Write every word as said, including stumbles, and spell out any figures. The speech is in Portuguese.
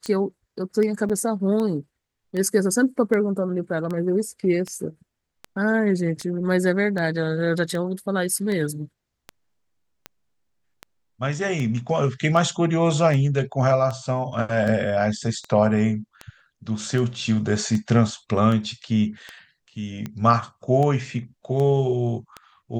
que eu, eu tenho a cabeça ruim. Eu esqueço, eu sempre tô perguntando ali pra ela, mas eu esqueço. Ai, gente, mas é verdade, eu já tinha ouvido falar isso mesmo. Mas e aí, me co- eu fiquei mais curioso ainda com relação eh, a essa história aí do seu tio, desse transplante que, que marcou e ficou o,